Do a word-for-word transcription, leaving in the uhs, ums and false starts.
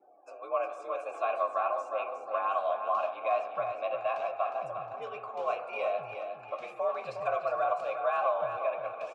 We wanted to see what's inside of a rattlesnake rattle. A lot of you guys have recommended that, and I thought that's a really cool idea. But before we just cut open a rattlesnake rattle, we gotta go to